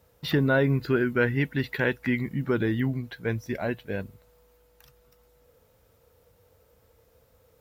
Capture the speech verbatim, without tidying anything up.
Manche neigen zur Überheblichkeit gegenüber der Jugend, wenn sie alt werden.